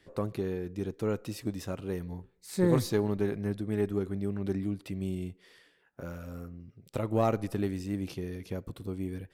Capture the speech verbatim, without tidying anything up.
anche direttore artistico di Sanremo, sì. Forse uno de- nel duemiladue, quindi uno degli ultimi eh, traguardi televisivi che, che ha potuto vivere.